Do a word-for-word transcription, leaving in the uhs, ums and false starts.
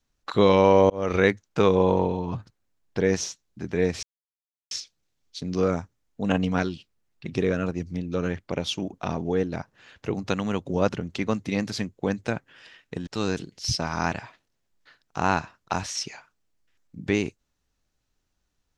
Correcto. Tres de tres. Sin duda, un animal que quiere ganar diez mil dólares para su abuela. Pregunta número cuatro. ¿En qué continente se encuentra el desierto del Sahara? A, Asia. B,